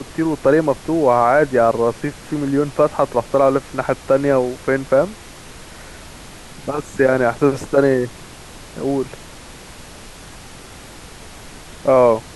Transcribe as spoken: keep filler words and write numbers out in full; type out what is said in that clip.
كتير والطريق مفتوح عادي على الرصيف، في مليون فتحة تروح طالع لف الناحية التانية وفين فاهم. بس يعني احساس تاني. قول. اه